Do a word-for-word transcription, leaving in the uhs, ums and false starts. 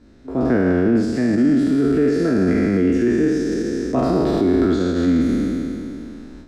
Quaterns can be used to replace man-made matrices, but not to represent reason.